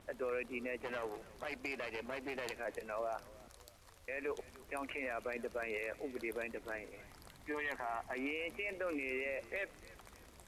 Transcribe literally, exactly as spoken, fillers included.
authority နဲ့ကျွန်တော်ပိုက်ပေးလိုက်တယ်ပိုက်ပေးလိုက်တဲ့ခါကျွန်တော်ကအဲလိုကြောင်းချင်းရပိုင်းတစ်ပိုင်းရဲ့ဥပဒေပိုင်းတစ်ပိုင်းရဲ့ပြောရခါအရင်အကျဉ်းသုံးနေတဲ့